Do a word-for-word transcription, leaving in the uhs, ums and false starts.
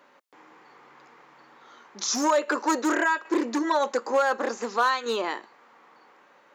джой какой дурак придумал такое образование